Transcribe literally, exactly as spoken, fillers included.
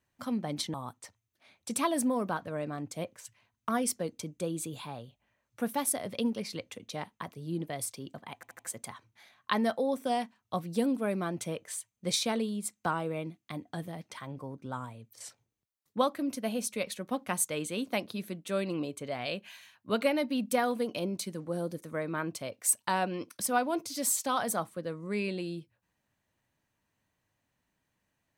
conventional art. To tell us more about the Romantics, I spoke to Daisy Hay, Professor of English Literature at the University of Exeter, and the author of Young Romantics, The Shelleys, Byron and Other Tangled Lives. Welcome to the History Extra podcast, Daisy. Thank you for joining me today. We're going to be delving into the world of the Romantics. Um, so I want to just start us off with a really